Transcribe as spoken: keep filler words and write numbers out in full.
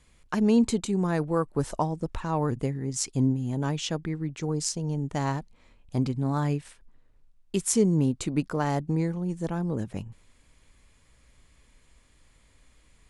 I mean to do my work with all the power there is in me, and I shall be rejoicing in that and in life. It's in me to be glad merely that I'm living.